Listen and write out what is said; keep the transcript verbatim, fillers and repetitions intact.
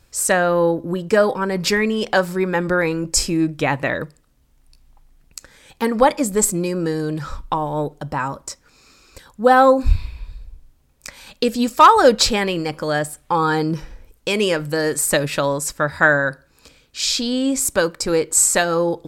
So we go on a journey of remembering together. And what is this new moon all about? Well, if you follow Chani Nicholas on any of the socials for her, she spoke to it so